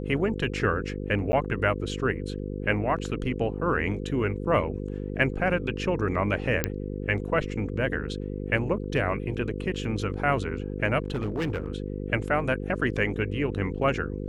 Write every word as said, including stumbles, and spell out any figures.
He went to church and walked about the streets, and watched the people hurrying to and fro, and patted the children on the head, and questioned beggars, and looked down into the kitchens of houses and up to the windows, and found that everything could yield him pleasure.